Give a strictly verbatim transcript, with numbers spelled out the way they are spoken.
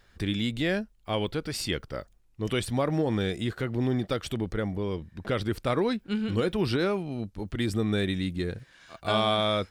религия, а вот это секта. Ну, то есть мормоны, их как бы, ну, не так, чтобы прям было каждый второй, угу. но это уже признанная религия. А